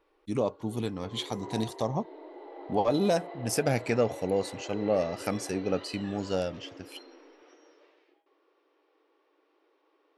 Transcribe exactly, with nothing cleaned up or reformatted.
اديله ابروفل ان مفيش حد تاني اختارها، ولا نسيبها كده وخلاص ان شاء الله خمسة يجوا لابسين موزة مش هتفرق؟